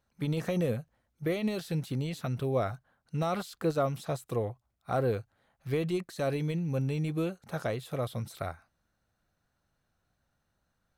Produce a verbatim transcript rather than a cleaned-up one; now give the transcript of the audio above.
बिनिखायनो बे नेरसोनथिनि सानथौआ नर्स गोजाम सास्त्र आरो वैदिक जारिमिन मोन्नैनिबो थाखाय सरासनस्रा।